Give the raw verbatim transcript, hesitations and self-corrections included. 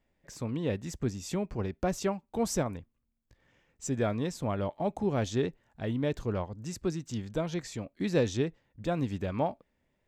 sont mis à disposition pour les patients concernés. Ces derniers sont alors encouragés à y mettre leur dispositif d'injection usagé, bien évidemment,